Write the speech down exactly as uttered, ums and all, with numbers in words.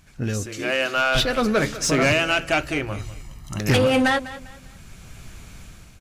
Лелки. Сега е една... Ще разбере. Сега е една кака има. Е една...